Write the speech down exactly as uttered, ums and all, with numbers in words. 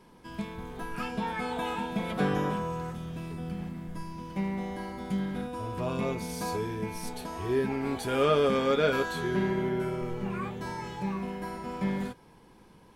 Was ist hinter der Tür?